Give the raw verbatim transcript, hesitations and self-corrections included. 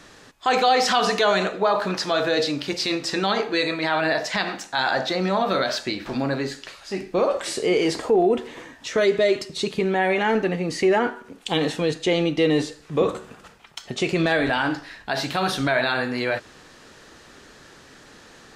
Hi guys, how's it going? Welcome to my Virgin Kitchen. Tonight we're going to be having an attempt at a Jamie Oliver recipe from one of his classic books. It is called Tray Baked Chicken Maryland, and if you can see that, and it's from his Jamie Dinners book. A Chicken Maryland actually comes from Maryland in the U S.